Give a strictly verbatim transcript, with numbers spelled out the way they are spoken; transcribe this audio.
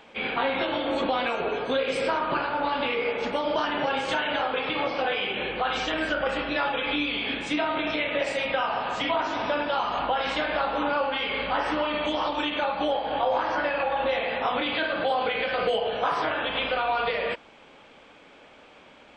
అయితే urbană, cu extra paracomande și bombani palestiniani americani ostrai, palestiniani să pășești americani, și americani beseita, și Washington da, palestiniani da bunăuri, așa o ibu America go, au așa le rămâne, America to go, America to go, așa le bitin rămâne.